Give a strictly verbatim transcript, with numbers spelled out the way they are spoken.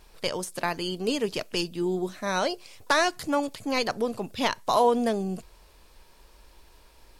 តែអូស្ត្រាលីនេះរយៈពេលយូរហើយតើក្នុងថ្ងៃដប់បួនកុម្ភៈប្អូននឹង